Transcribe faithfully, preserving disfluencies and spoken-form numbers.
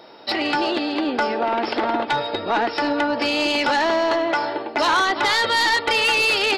श्रीनिवास वासुदेव वासव प्रिय